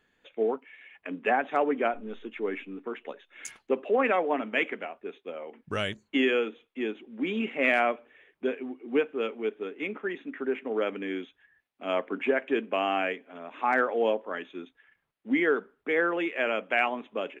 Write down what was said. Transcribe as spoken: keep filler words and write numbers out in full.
for. And that's how we got in this situation in the first place. The point I want to make about this, though, right. is is we have the with the with the increase in traditional revenues uh, projected by uh, higher oil prices, we are barely at a balanced budget.